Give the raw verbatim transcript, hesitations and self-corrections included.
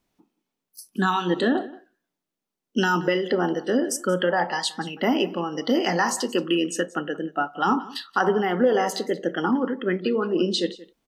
நான் வந்துட்டு நான் பெல்ட் வந்துட்டு ஸ்கர்ட்டோட அட்டாச் பண்ணிட்டேன். இப்போ வந்துட்டு எலாஸ்டிக் எப்படி இன்சர்ட் பண்ணுறதுன்னு பார்க்கலாம். அதுக்கு நான் எவ்வளோ எலாஸ்டிக் எடுத்துக்கேன்னா ஒரு டுவெண்ட்டி ஒன் இன்ச் எடுத்து